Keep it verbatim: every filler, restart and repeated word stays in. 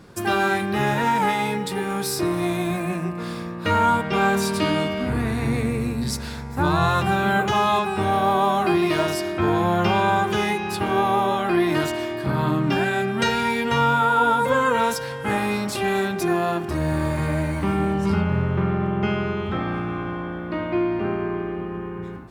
Thy name to sing, help us to praise, Father all glorious, o'er all victorious, come and reign over us, Ancient of Days.